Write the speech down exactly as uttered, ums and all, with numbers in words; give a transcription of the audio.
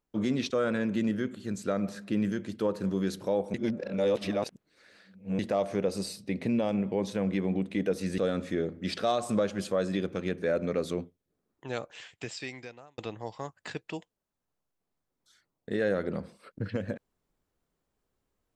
Wo gehen die Steuern hin? Gehen die wirklich ins Land? Gehen die wirklich dorthin, wo wir es brauchen? Nicht dafür, dass es den Kindern bei uns in der Umgebung gut geht, dass sie sich steuern für die Straßen beispielsweise, die repariert werden oder so. Ja, deswegen der Name dann auch, ha? Krypto? Ja, ja, genau.